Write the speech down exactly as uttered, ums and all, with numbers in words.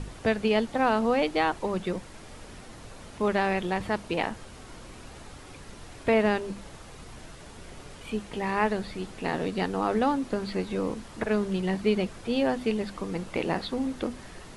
¿Perdía el trabajo ella o yo por haberla sapeado? Pero sí, claro, sí, claro, ella no habló, entonces yo reuní las directivas y les comenté el asunto.